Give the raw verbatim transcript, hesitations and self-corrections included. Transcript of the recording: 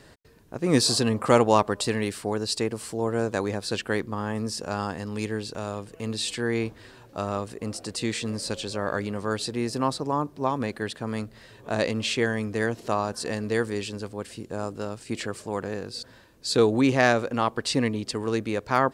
I think this is an incredible opportunity for the state of Florida, that we have such great minds uh, and leaders of industry, of institutions such as our, our universities, and also law, lawmakers coming uh, and sharing their thoughts and their visions of what uh, the future of Florida is. So we have an opportunity to really be a power